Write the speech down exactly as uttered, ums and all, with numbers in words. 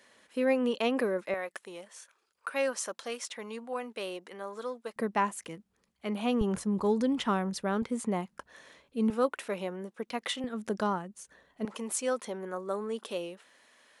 Fearing the anger of Erechtheus, Creusa placed her newborn babe in a little wicker basket, and hanging some golden charms round his neck, invoked for him the protection of the gods, and concealed him in a lonely cave.